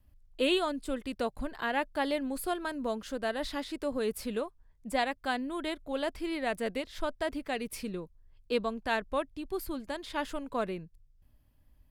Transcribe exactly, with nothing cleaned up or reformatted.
এই অঞ্চলটি তখন আরাক্কালের মুসলমান বংশ দ্বারা শাসিত হয়েছিল, যারা কান্নুরের কোলাথিরি রাজাদের স্বত্বাধিকারী ছিল এবং তারপর টিপু সুলতান শাসন করেন।